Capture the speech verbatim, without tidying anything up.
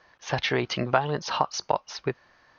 saturating violence hotspots with